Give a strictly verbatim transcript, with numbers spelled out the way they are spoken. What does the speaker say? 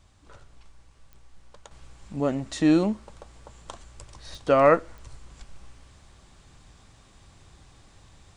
Button two, start.